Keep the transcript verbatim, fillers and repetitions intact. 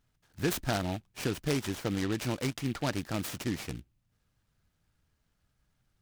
This panel shows pages from the original eighteen twenty Constitution.